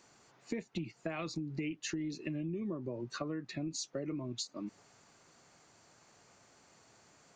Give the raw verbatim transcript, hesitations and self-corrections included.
fifty thousand date trees and innumerable colored tents spread amongst them.